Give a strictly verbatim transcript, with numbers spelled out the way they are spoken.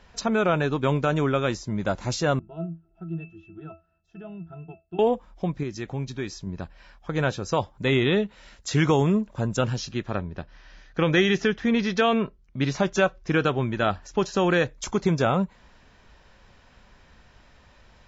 참여란에도 명단이 올라가 있습니다. 다시 한번 확인해 주시고요. 수령 방법도 홈페이지에 공지되어 있습니다. 확인하셔서 내일 즐거운 관전하시기 바랍니다. 그럼 내일 있을 트위니지전 미리 살짝 들여다봅니다. 스포츠 서울의 축구팀장